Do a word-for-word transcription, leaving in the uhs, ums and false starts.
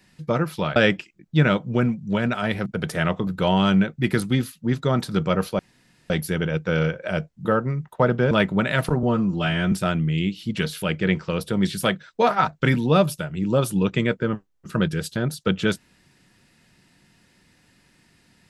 butterfly. Like, you know, when when I have the botanical gone, because we've we've gone to the butterfly exhibit at the at Garden quite a bit. Like whenever one lands on me, he just like getting close to him, he's just like, wow, but he loves them. He loves looking at them from a distance, but just